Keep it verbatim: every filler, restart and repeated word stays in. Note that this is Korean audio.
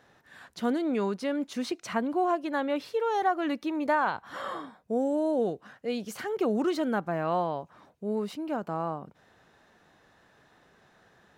저는 요즘 주식 잔고 확인하며 희로애락을 느낍니다. 오, 이게 산 게 오르셨나 봐요. 오, 신기하다.